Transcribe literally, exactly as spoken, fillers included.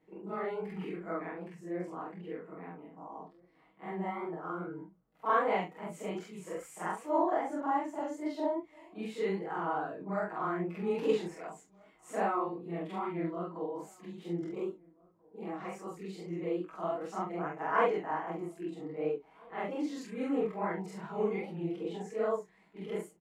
learning computer programming, because there's a lot of computer programming involved. And then um, finally, I'd, I'd say to be successful as a biostatistician, you should uh, work on communication skills. So, you know, join your local speech and debate, you know, high school speech and debate club or something like that. I did that. I did speech and debate. And I think it's just really important to hone your communication skills, because